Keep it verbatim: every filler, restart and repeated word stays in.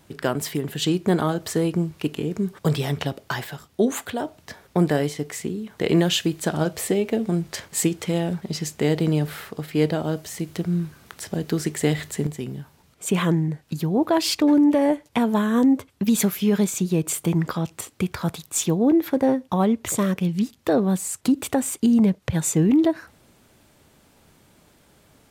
mit ganz vielen verschiedenen Alpsägen gegeben. Und die haben, glaube ich, einfach aufgeklappt. Und da war er, der Innerschweizer Alpsäge. Und seither ist es der, den ich auf, auf jeder Alp seit dem zwanzig sechzehn singe. Sie haben Yogastunden erwähnt. Wieso führen Sie jetzt denn gerade die Tradition der Alpsäge weiter? Was gibt das Ihnen persönlich?